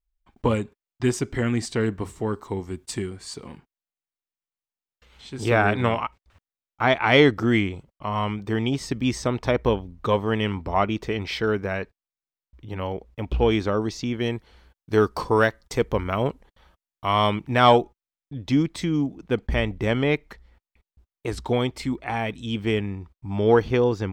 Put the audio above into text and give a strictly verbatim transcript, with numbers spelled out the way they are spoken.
But this apparently started before COVID too, so. Yeah, really no, I I agree. Um, there needs to be some type of governing body to ensure that, you know, employees are receiving their correct tip amount. Um, now, due to the pandemic, is going to add even more hills and